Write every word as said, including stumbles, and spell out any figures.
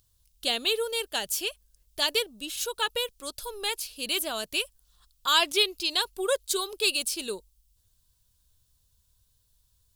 ক্যামেরুনের কাছে তাদের বিশ্বকাপের প্রথম ম্যাচ হেরে যাওয়াতে আর্জেন্টিনা পুরো চমকে গেছিল।